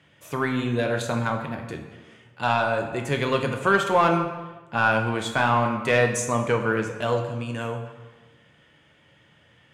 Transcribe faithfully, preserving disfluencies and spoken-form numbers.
three that are somehow connected. Uh, they took a look at the first one, uh, who was found dead, slumped over his El Camino.